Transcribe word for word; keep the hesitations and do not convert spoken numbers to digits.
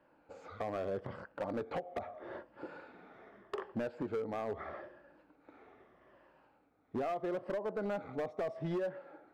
Das kann man einfach gar nicht toppen. Merci vielmals. Ja, vielleicht fragt ihr mich, was das hier